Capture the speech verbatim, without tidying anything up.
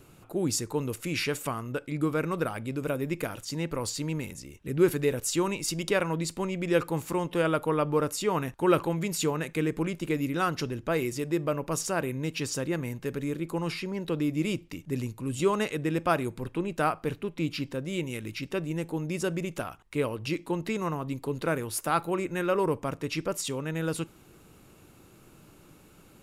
cui secondo Fish e Fund il governo Draghi dovrà dedicarsi nei prossimi mesi. Le due federazioni si dichiarano disponibili al confronto e alla collaborazione, con la convinzione che le politiche di rilancio del paese debbano passare necessariamente per il riconoscimento dei diritti, dell'inclusione e delle pari opportunità per tutti i cittadini e le cittadine con disabilità, che oggi continuano ad incontrare ostacoli nella loro partecipazione nella società.